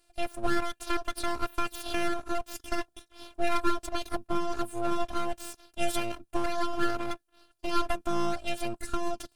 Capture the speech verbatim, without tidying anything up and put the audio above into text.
If water temperature affects how oats cook, we are going to make a bowl of rolled oats using boiling water and a bowl using cold